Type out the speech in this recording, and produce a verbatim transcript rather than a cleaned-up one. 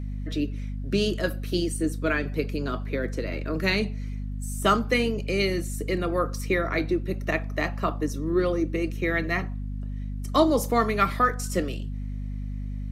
Be of peace is what I'm picking up here today, okay? Something is in the works here. I do pick that, that cup is really big here, and that it's almost forming a heart to me.